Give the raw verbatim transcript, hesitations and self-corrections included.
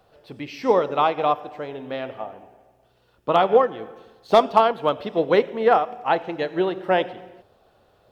to be sure that I get off the train in Mannheim. But I warn you, sometimes when people wake me up, I can get really cranky.